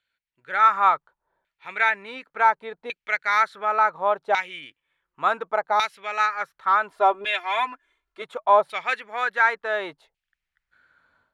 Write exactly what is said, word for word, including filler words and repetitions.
ग्राहक: हमरा नीक प्राकृतिक प्रकाश वाला घर चाही। मंद प्रकाश वाला स्थान सब में हम किछु असहज भ जाइत अछि।